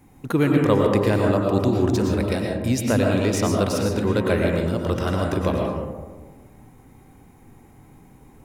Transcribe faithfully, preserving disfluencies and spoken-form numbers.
ക്ക് വേണ്ടി പ്രവർത്തിക്കാനുള്ള പൊതു ഊർജ്ജം നിറയ്ക്കാൻ ഈ സ്ഥലങ്ങളിലെ സന്ദർശനത്തിലൂടെ കഴിയുമെന്ന് പ്രധാനമന്ത്രി പറഞ്ഞു.